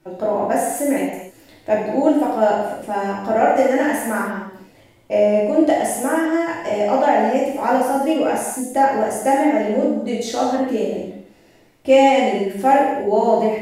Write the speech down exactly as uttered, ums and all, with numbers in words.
القراءة بس سمعت. فبتقول فقررت ان انا اسمعها. كنت اسمعها اضع الهاتف على صدري واستمع لمدة شهر كامل. كان الفرق واضح